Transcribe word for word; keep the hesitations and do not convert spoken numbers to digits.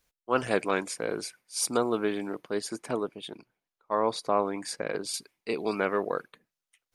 One headline says, "Smell-O-Vision replaces television. Carl Stalling says it will never work."